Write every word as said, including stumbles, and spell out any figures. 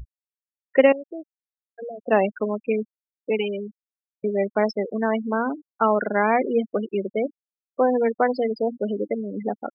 Creo que la otra vez como que querés ver para hacer una vez más, ahorrar y después irte, puedes ver para hacer eso después de que termines la facu.